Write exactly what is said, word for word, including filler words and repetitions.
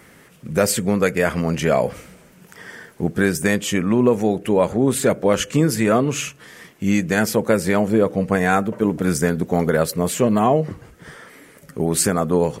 da Segunda Guerra Mundial. O presidente Lula voltou à Rússia após quinze anos e, nessa ocasião, veio acompanhado pelo presidente do Congresso Nacional, o senador